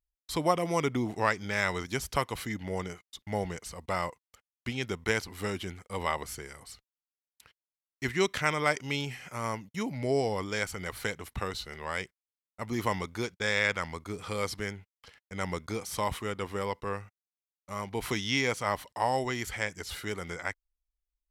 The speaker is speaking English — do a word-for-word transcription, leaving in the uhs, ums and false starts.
So what I want to do right now is just talk a few moments, moments about being the best version of ourselves. If you're kind of like me, um, you're more or less an effective person, right? I believe I'm a good dad, I'm a good husband, and I'm a good software developer. Um, but for years, I've always had this feeling that I